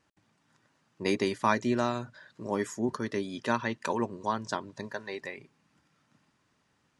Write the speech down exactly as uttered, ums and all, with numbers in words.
你哋快啲啦!外父佢哋而家喺九龍灣站等緊你哋